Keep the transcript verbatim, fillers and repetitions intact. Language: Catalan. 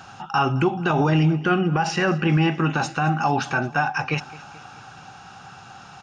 El duc de Wellington va ser el primer protestant a ostentar aquest